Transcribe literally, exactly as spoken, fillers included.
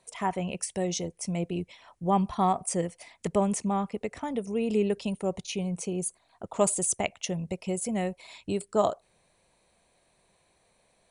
having exposure to maybe one part of the bond market, but kind of really looking for opportunities across the spectrum, because, you know, you've got